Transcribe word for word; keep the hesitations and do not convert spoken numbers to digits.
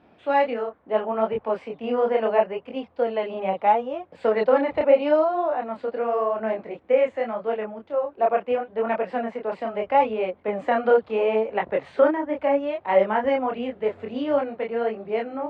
usuarios de algunos dispositivos del Hogar de Cristo en la línea calle. Sobre todo en este periodo a nosotros nos entristece, nos duele mucho la partida de una persona en situación de calle, pensando que las personas de calle, además de morir de frío en periodo de invierno,